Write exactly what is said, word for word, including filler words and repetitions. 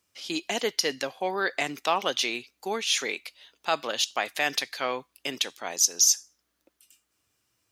He edited the horror anthology Gore Shriek, published by Fantaco Enterprises.